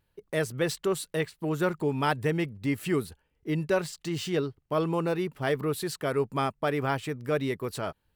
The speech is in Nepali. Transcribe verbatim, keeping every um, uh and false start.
एस्बेस्टोस एक्सपोजरको माध्यमिक डिफ्युज इन्टर्स्टिसियल पल्मोनरी फाइब्रोसिसका रूपमा परिभाषित गरिएको छ।